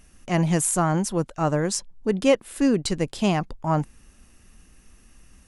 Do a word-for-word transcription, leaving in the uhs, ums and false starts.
and his sons with others would get food to the camp on